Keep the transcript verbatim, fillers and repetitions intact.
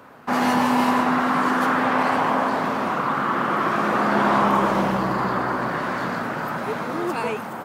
Buhay.